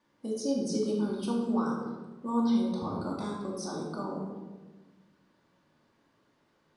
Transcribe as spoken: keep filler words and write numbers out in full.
你知唔知點去中環安慶台嗰間缽仔糕